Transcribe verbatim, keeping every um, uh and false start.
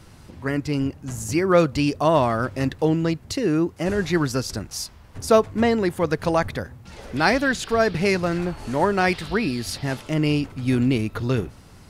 granting zero D R and only two energy resistance, so mainly for the collector. Neither Scribe Haylen nor Knight Rhys have any unique loot.